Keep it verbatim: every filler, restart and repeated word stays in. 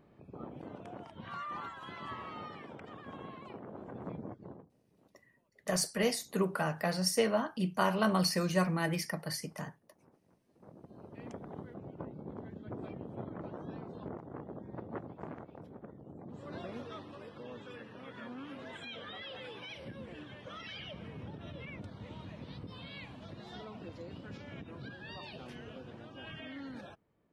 Després truca a casa seva i parla amb el seu germà discapacitat.